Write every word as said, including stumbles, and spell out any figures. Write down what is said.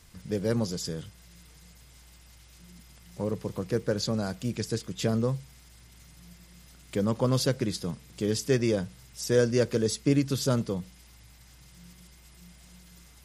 debemos de ser. Oro por cualquier persona aquí que esté escuchando, que no conoce a Cristo, que este día sea el día que el Espíritu Santo